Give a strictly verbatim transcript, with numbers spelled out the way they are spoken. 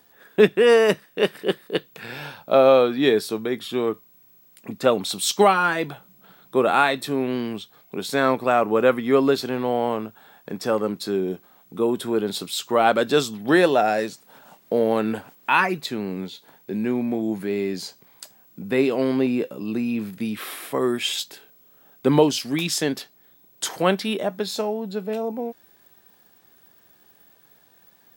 uh, yeah, so make sure you tell them subscribe. Go to iTunes, go to SoundCloud, whatever you're listening on, and tell them to go to it and subscribe. I just realized on iTunes, the new move is they only leave the first, the most recent twenty episodes available.